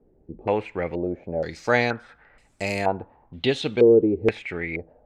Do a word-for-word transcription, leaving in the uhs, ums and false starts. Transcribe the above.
in post-revolutionary France, and Disability History